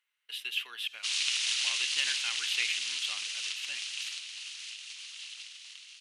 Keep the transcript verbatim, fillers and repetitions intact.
this for a spell while the dinner conversation moves on to other things.